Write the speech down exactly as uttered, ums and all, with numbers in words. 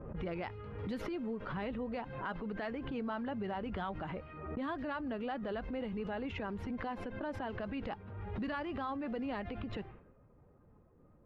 दिया गया, जिससे वो घायल हो गया। आपको बता दें कि ये मामला बिरारी गाँव का है। यहाँ ग्राम नगला दलप में रहने वाले श्याम सिंह का सत्रह साल का बेटा बिरारी गाँव में बनी आटे की चक्की